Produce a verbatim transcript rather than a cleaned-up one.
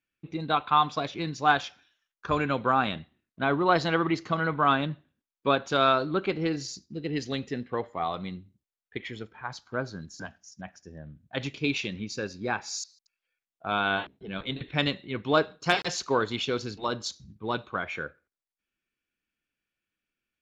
linkedin.com slash in slash Conan O'Brien. And I realize not everybody's Conan O'Brien, but uh, look at his look at his LinkedIn profile. I mean, pictures of past presidents next next to him. Education, he says yes. Uh, you know, independent, you know, blood test scores. He shows his blood blood pressure.